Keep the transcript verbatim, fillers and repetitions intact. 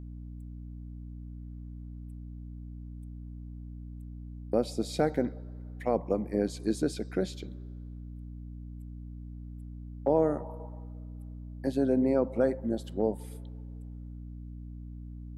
Thus, the second problem is, is this a Christian? Or is it a Neoplatonist wolf